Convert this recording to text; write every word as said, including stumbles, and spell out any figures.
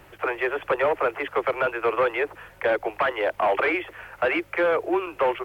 estrangers espanyol, Francisco Fernández Ordóñez, que acompanya els Reis, ha dit que un dels